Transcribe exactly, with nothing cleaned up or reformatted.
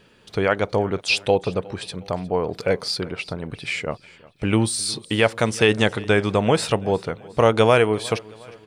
что я готовлю что-то, допустим, там boiled eggs или что-нибудь еще. Плюс я в конце дня, когда иду домой с работы, проговариваю все, что